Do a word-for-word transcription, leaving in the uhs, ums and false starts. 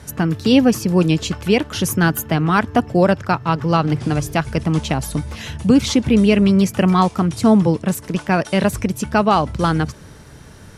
Станкеева. Сегодня четверг, шестнадцатое марта. Коротко о главных новостях к этому часу. Бывший премьер-министр Малком Тёрнбулл раскритиковал план